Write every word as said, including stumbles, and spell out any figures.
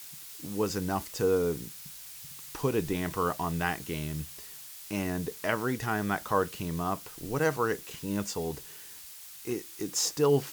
was enough to put a damper on that game. And every time that card came up, whatever it canceled, it it still